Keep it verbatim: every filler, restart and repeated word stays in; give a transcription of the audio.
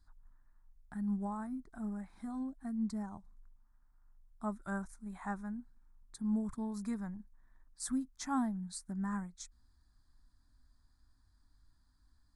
and wide o'er hill and dell, of earthly heaven to mortals given, sweet chimes the marriage